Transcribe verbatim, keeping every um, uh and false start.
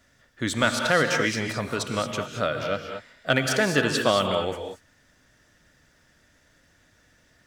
whose mass territories encompassed much of Persia and extended as far north